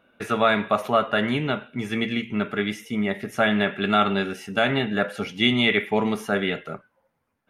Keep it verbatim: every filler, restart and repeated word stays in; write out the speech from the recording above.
Призываем посла Танина незамедлительно провести неофициальное пленарное заседание для обсуждения реформы Совета.